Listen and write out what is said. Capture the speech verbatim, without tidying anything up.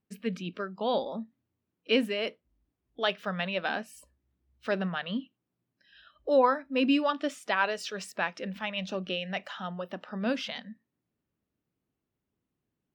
is the deeper goal? Is it, like for many of us, for the money? Or maybe you want the status, respect, and financial gain that come with a promotion.